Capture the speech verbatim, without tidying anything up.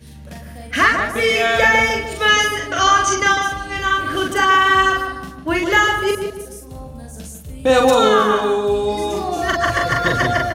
Happy engagement, Auntie Nong and Uncle Dad. We love you. Whoa.